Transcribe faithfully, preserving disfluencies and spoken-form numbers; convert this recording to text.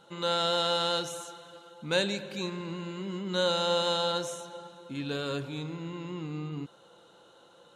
الناس ملك الناس إله الناس